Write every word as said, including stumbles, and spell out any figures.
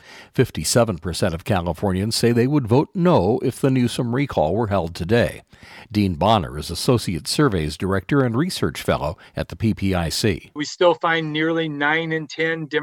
fifty-seven percent of Californians say they would vote no if the Newsom recall were held today. Dean Bonner is Associate Surveys Director and Research Fellow at the P P I C. We still find nearly nine in ten Democrats